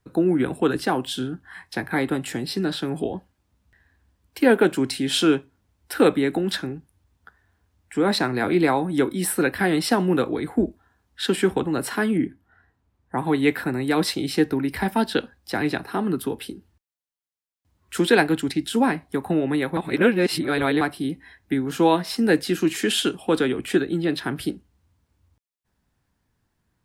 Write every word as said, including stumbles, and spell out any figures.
公务员获得教职，展开一段全新的生活。第二个主题是特别工程，主要想聊一聊有意思的开源项目的维护、社区活动的参与，然后也可能邀请一些独立开发者讲一讲他们的作品。除这两个主题之外，有空我们也会回热起聊聊话题，比如说新的技术趋势或者有趣的硬件产品。